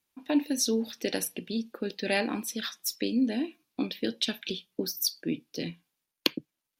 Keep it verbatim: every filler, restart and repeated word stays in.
Japan versuchte, das Gebiet kulturell an sich zu binden und wirtschaftlich auszubeuten.